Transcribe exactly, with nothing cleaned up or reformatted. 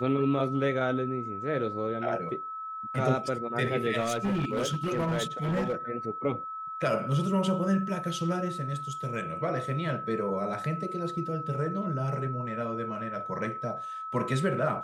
son los más legales ni sinceros. Claro. Obviamente, cada Entonces, persona te que ha dicen, llegado a ese sí, poder nosotros siempre ha vamos a hecho algo poner en su pro. Claro, nosotros vamos a poner placas solares en estos terrenos. Vale, genial, pero a la gente que le has quitado el terreno la ha remunerado de manera correcta, porque es verdad.